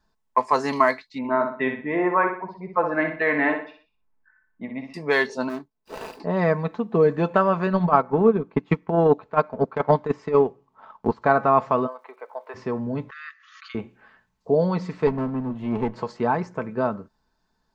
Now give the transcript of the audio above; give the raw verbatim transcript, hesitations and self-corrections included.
para fazer marketing na T V vai conseguir fazer na internet e vice-versa, né? É, muito doido. Eu tava vendo um bagulho que, tipo, o que, tá, o que aconteceu, os caras tava falando que o que aconteceu muito é que com esse fenômeno de redes sociais, tá ligado?